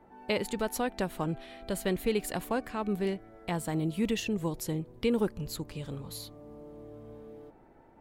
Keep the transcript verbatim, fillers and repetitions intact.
Er ist überzeugt davon, dass wenn Felix Erfolg haben will, er seinen jüdischen Wurzeln den Rücken zukehren muss.